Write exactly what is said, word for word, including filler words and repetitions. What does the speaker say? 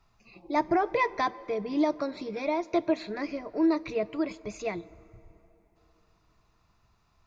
La propia Capdevila considera a este personaje una criatura especial.